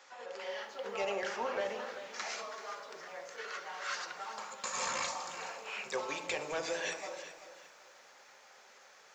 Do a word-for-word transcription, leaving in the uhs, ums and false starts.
I'm getting your food ready. The weekend weather